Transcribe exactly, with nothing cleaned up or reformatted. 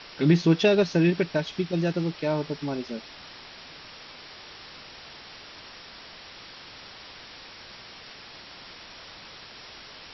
कभी सोचा अगर शरीर पे टच भी कर जाता तो क्या होता तुम्हारे साथ?